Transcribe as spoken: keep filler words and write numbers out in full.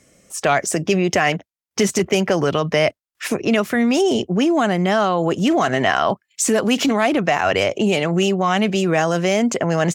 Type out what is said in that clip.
start. So give you time just to think a little bit. For, you know, for me, we want to know what you want to know so that we can write about it. You know, we want to be relevant and we want to